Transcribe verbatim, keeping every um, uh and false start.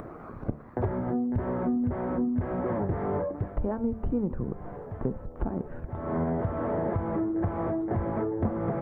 Hermine Tinnitus, das pfeift.